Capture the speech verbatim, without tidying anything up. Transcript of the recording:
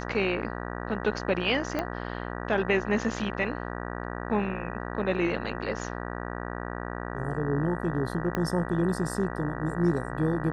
que con tu experiencia tal vez necesiten con, con el idioma inglés. Claro, no, que yo siempre he pensado que yo necesito, ¿no? Mira, yo, yo